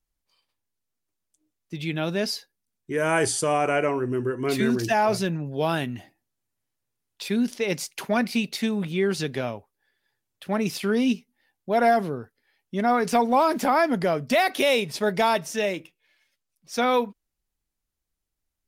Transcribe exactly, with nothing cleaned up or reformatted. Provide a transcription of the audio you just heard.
Did you know this? Yeah, I saw it. I don't remember it. My two thousand one. Two th- it's twenty-two years ago. twenty-three? Whatever. You know, it's a long time ago. Decades, for God's sake. So